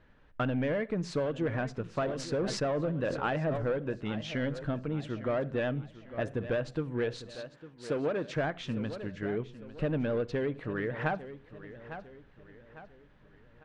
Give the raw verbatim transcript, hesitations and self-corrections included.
An American soldier has to fight so seldom that I have heard that the insurance companies regard them as the best of risks. So what attraction, Mister Drew, can a military career have?